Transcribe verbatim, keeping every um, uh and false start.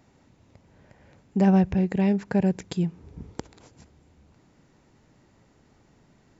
давай поиграем в городки